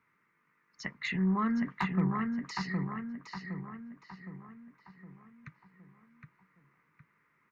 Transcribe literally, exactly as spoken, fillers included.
Section one, Section upper one, right, upper right, upper right, upper right, upper right, upper right.